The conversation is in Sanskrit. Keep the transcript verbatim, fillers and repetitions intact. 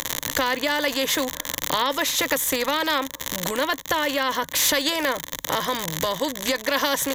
कार्यालयेषु आवश्यकसेवानां गुणवत्तायाः क्षयेन अहं बहु व्यग्रः अस्मि।